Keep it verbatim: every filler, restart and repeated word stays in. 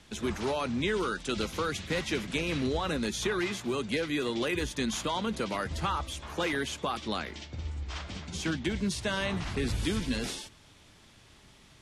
As we draw nearer to the first pitch of Game one in the series, we'll give you the latest installment of our Topps Player Spotlight. Sir Dudenstein, his dudeness